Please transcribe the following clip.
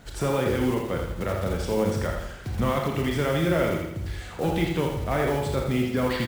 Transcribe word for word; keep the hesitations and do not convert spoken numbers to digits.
v celej Európe, vrátane Slovenska. No a ako to vyzerá v Izraeli? O týchto aj o ostatných ďalších